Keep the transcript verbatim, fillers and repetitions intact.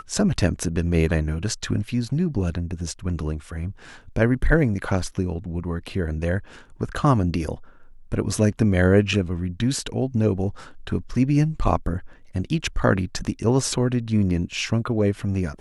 Some attempts had been made, I noticed, to infuse new blood into this dwindling frame by repairing the costly old woodwork here and there with common deal, but it was like the marriage of a reduced old noble to a plebeian pauper, and each party to the ill-assorted union shrunk away from the other.